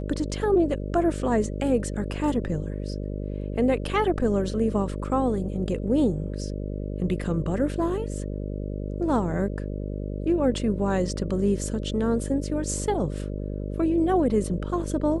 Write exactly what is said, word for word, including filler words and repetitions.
but to tell me that butterflies' eggs are caterpillars, and that caterpillars leave off crawling and get wings, and become butterflies? Lark, you are too wise to believe such nonsense yourself, for you know it is impossible.